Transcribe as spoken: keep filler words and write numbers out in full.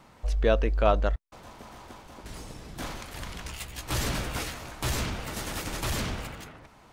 пятый кадр.